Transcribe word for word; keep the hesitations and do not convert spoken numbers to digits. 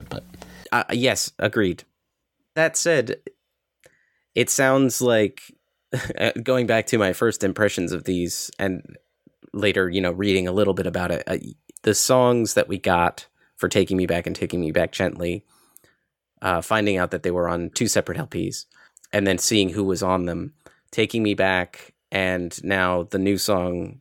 But uh, yes, agreed. That said, it sounds like, going back to my first impressions of these and later, you know, reading a little bit about it, uh, the songs that we got for Taking Me Back and Taking Me Back Gently, uh, finding out that they were on two separate L Ps, and then seeing who was on them, Taking Me Back, and now the new song,